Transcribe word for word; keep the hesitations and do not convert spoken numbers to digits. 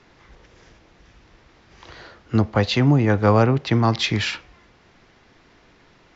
ну почему я говорю ты молчишь